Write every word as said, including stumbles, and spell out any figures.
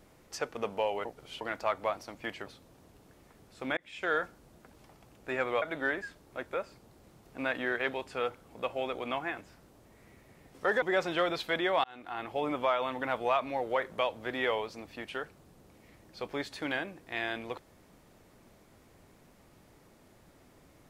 tip of the bow, which we're going to talk about in some future. So make sure that you have about five degrees like this, and that you're able to, to hold it with no hands. Very good. If you guys enjoyed this video on, on holding the violin, we're going to have a lot more white belt videos in the future. So please tune in and look.